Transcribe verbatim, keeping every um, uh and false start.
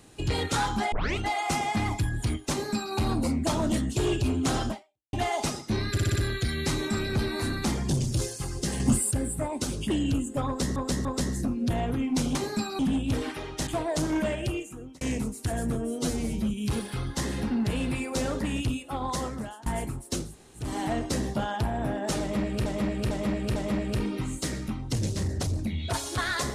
He's going to marry me. Can raise a little family. Maybe we'll be alright. Sacrifice.